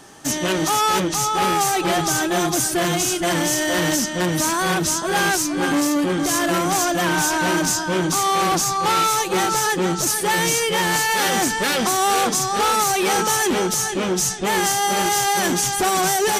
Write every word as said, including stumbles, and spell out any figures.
آی من حسینه فقرم بود در عالم آی من حسینه آی من صاحب